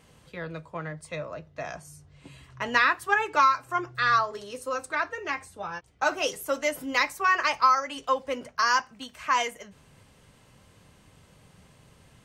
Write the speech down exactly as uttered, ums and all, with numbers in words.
here in the corner too, like this. And that's what I got from Allie. So let's grab the next one. Okay, so this next one I already opened up because